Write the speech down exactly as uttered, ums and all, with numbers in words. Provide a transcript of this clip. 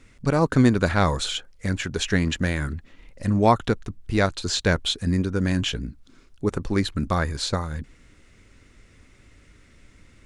"But I'll come into the house," answered the strange man, and walked up the piazza steps and into the mansion, with a policeman by his side.